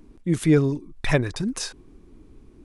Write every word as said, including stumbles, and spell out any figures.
You feel penitent?